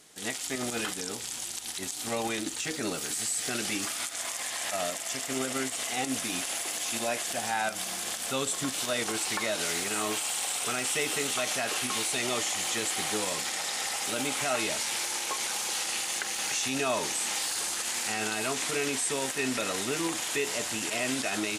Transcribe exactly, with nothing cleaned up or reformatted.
The next thing I'm going to do is throw in chicken livers. This is going to be uh, chicken livers and beef. She likes to have those two flavors together. You know, when I say things like that, people saying, oh, she's just a dog. Let me tell you, she knows. And I don't put any salt in, but a little bit at the end. I may